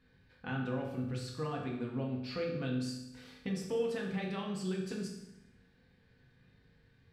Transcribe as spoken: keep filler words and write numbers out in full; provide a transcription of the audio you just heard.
and are often prescribing the wrong treatments. In sport, M K Dons, Luton's